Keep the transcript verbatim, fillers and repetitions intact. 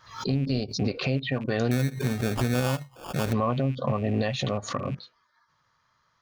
Indeed, the Kate Rebellion in Georgia was modeled on the National Front.